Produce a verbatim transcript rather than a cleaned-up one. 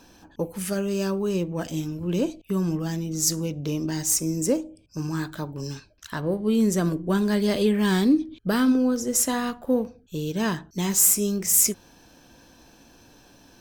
okuva lwe yaweebwa engule y'omulwanirizi w'eddembe asinze mu mwaka guno. Ab'obuyinza mu ggwanga lya Iran baamuwozesaako era n'asingisibwa